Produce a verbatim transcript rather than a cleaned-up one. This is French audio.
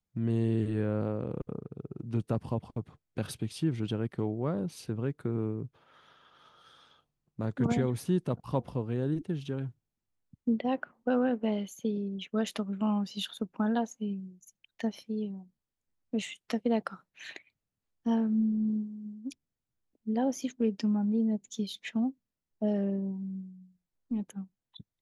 Mais euh, de ta propre perspective, je dirais que ouais, c'est vrai que, bah, que tu as Ouais, aussi ta propre réalité, je dirais. d'accord. Ouais, ouais, bah, c'est, je vois, je te rejoins aussi sur ce point-là. C'est c'est tout à fait, euh, je suis tout à fait d'accord. Euh, Là aussi, je voulais te demander une autre question. Euh, Attends.